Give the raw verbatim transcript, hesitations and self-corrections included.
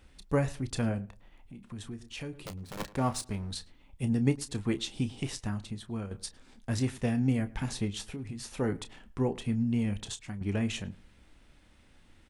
His breath returned. It was with chokings and gaspings, in the midst of which he hissed out his words, as if their mere passage through his throat brought him near to strangulation.